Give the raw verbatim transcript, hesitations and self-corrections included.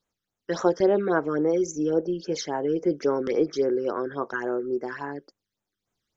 به خاطر موانع زیادی که شرایط جامعه جلوی آنها قرار می‌دهد